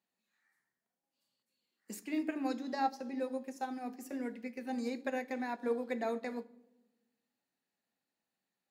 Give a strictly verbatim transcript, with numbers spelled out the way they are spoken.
Screen पर मौजूद है आप सभी लोगों के सामने ऑफिशियल नोटिफिकेशन। यही पर अगर मैं आप लोगों के डाउट है वो